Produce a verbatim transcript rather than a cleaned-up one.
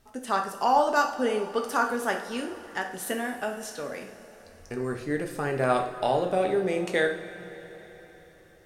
The Talk is all about putting book talkers like you at the center of the story. And we're here to find out all about your main character.